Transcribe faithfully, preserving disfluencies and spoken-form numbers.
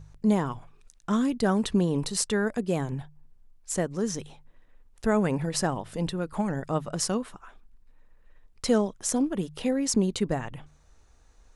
"Now, I don't mean to stir again," said Lizzie, throwing herself into a corner of a sofa, "till somebody carries me to bed."